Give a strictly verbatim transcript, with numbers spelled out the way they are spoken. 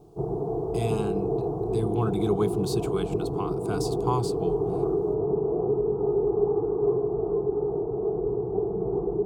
and they wanted to get away from the situation as po- fast as possible.